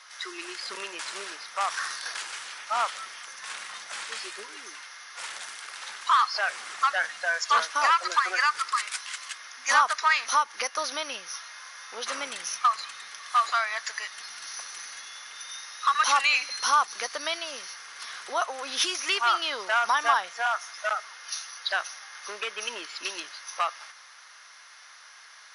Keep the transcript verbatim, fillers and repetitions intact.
Two minutes, two minutes, two minutes. Pop. Pop. What is he doing? Pop. Start, start, start, start. Get off the plane, get off the plane. Get off the plane. Pop, get those minis. Where's the minis? Oh, oh sorry, I took it. How much Pop, you need? Pop, get the minis. What? He's leaving Pop, you. Stop, my stop, my. Stop, stop, stop. Go get the minis, minis. Pop.